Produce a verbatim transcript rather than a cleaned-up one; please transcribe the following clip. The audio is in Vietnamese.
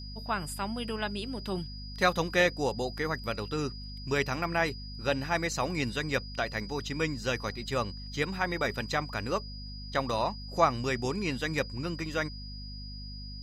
khoảng sáu mươi đô la Mỹ một thùng. Theo thống kê của Bộ Kế hoạch và Đầu tư, mười tháng năm nay, gần hai mươi sáu nghìn doanh nghiệp tại thành phố Hồ Chí Minh rời khỏi thị trường, chiếm hai mươi bảy phần trăm cả nước. Trong đó, khoảng mười bốn nghìn doanh nghiệp ngưng kinh doanh.